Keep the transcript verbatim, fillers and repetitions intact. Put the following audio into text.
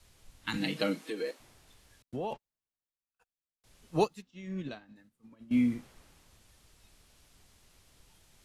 and they don't do it. What? What did you learn then from when you